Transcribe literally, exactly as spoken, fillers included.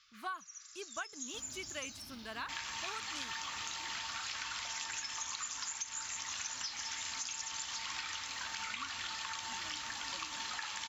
वाह, ई बड्ड नीक चित्र अछि सुन्दरा, बहुत नीक।